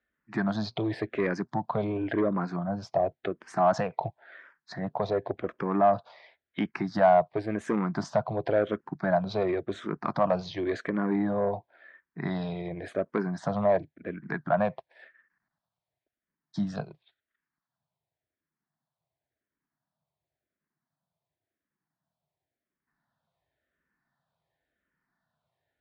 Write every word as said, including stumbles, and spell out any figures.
Yo no sé si tuviste que hace poco el río Amazonas estaba, to- estaba seco, seco, seco por todos lados, y que ya pues en este momento está como otra vez recuperándose debido pues a todas las lluvias que han habido eh, en esta pues en esta zona del, del, del planeta. Quizás,